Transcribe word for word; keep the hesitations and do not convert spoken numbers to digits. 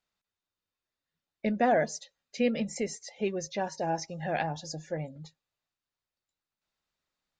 Embarrassed, Tim insists he was just asking her out as a friend.